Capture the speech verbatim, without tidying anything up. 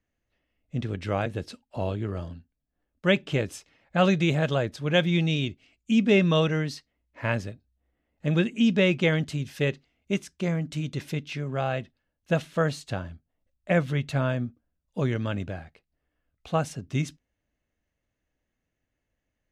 into a drive that's all your own. Brake kits, L E D headlights, whatever you need, eBay Motors has it. And with eBay Guaranteed Fit, it's guaranteed to fit your ride the first time, every time, or your money back. Plus, at these